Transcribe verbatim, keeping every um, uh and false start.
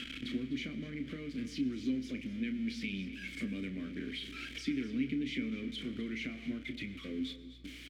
Let's work with Shop Marketing Pros and see results like you've never seen from other marketers. See their link in the show notes or go to Shop Marketing Pros